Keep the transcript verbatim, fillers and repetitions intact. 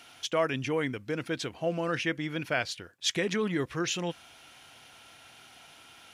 Start enjoying the benefits of homeownership even faster. Schedule your personal